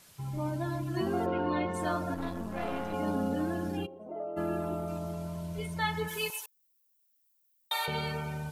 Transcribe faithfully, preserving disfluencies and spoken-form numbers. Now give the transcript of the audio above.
More than losing myself, and I'm afraid to lose you. This magic keeps